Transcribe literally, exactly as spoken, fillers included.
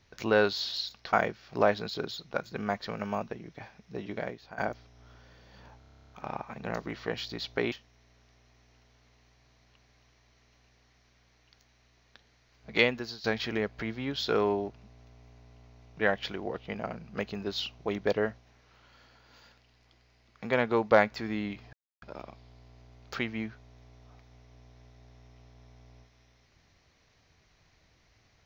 at least five licenses. That's the maximum amount that you that you guys have. Uh, I'm gonna refresh this page. Again, this is actually a preview, so they're actually working on making this way better. I'm gonna go back to the uh, preview.